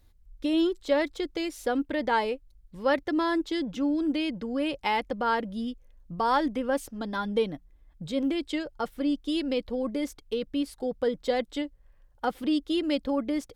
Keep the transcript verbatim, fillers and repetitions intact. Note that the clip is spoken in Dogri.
केईं चर्च ते संप्रदाय वर्तमान च जून दे दुए ऐतबार गी बाल दिवस मनांदे न, जिं'दे च अफ्रीकी मेथोडिस्ट एपिस्कोपल चर्च, अफ्रीकी मेथोडिस्ट